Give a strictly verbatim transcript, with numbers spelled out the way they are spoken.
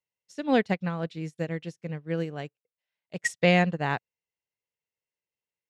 similar technologies that are just gonna really, like, expand that.